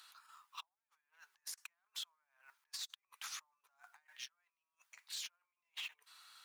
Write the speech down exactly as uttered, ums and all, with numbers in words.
However, these camps were distinct from the adjoining extermination